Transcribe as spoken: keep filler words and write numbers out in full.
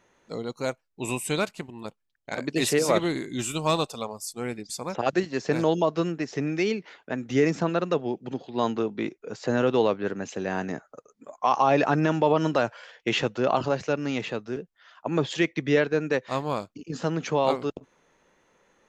Öyle o kadar uzun söyler ki bunlar. Yani Ha, bir de şey eskisi gibi var. yüzünü falan hatırlamazsın öyle diyeyim sana. Sadece senin Evet. olmadığın de- senin değil, yani diğer insanların da bu, bunu kullandığı bir e, senaryo da olabilir mesela yani. A- aile, annem babanın da yaşadığı, arkadaşlarının yaşadığı, ama sürekli bir yerden de Ama insanın abi çoğaldığı.